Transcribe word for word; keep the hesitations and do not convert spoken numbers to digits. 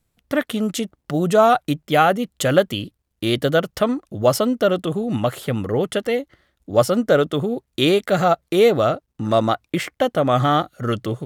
अत्र किञ्चित् पूजा इत्यादि चलति एतदर्थं वसन्तऋतुः मह्यं रोचते वसन्तऋतुः एकः एव मम इष्टतमः ऋतुः